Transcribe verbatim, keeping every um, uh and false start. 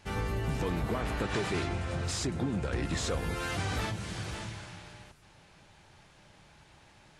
Vanguarda T V, segunda edição.